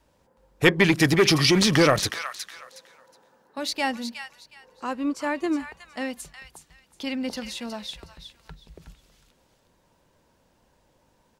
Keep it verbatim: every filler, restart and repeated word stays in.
Hep birlikte dibe çökeceğimizi gör artık. Hoş geldin. Hoş geldin. Abim içeride mi? Evet. Kerim'le çalışıyorlar.